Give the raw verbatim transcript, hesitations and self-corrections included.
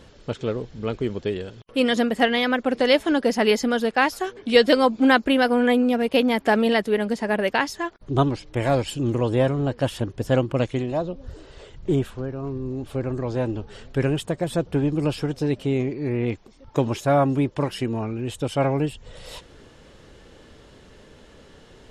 Más claro, blanco y en botella. Y nos empezaron a llamar por teléfono que saliésemos de casa. Yo tengo una prima con una niña pequeña, también la tuvieron que sacar de casa. Vamos, pegados, rodearon la casa, empezaron por aquel lado y fueron, fueron rodeando. Pero en esta casa tuvimos la suerte de que, eh, como estaba muy próximo a estos árboles,